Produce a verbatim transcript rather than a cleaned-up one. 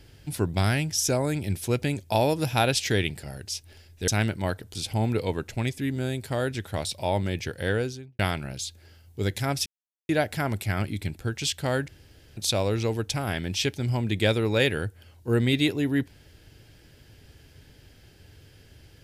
For buying, selling, and flipping all of the hottest trading cards. Their Assignment Markets is home to over twenty-three million cards across all major eras and genres. With a ComC dot com account, you can purchase cards from sellers over time and ship them home together later or immediately re-